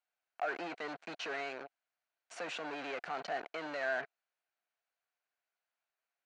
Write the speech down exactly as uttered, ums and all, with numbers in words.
are even featuring social media content in their